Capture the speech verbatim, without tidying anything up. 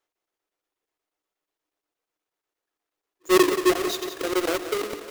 They